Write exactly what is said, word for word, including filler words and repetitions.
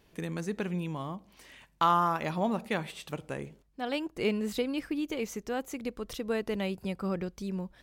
Ten je mezi prvníma a já ho mám taky až čtvrtý. Na LinkedIn zřejmě chodíte i v situaci, kdy potřebujete najít někoho do týmu.